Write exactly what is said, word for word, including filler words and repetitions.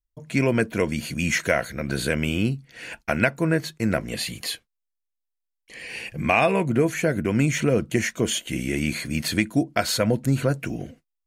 kilometrových výškách nad zemí a nakonec i na měsíc. Málo kdo však domýšlel těžkosti jejich výcviku a samotných letů.